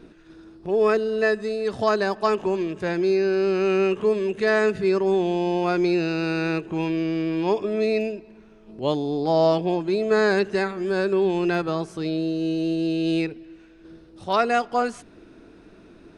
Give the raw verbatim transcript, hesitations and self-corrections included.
هو الذي خلقكم فمنكم كافر ومنكم مؤمن والله بما تعملون بصير. خلق